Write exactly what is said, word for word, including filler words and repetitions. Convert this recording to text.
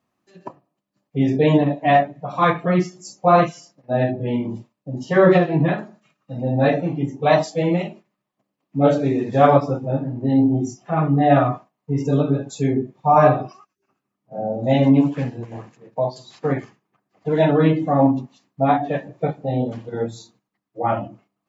He's been at the high priest's place, and they've been interrogating him, and then they think he's blaspheming. Mostly they're jealous of him, and then he's come now, he's delivered to Pilate, a man mentioned in the Apostles' Creed. So we're going to read from Mark chapter fifteen and verse one.